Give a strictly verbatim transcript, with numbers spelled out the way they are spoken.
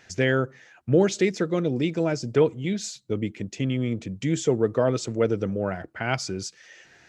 There, more states are going to legalize adult use. They'll be continuing to do so regardless of whether the MORE Act passes.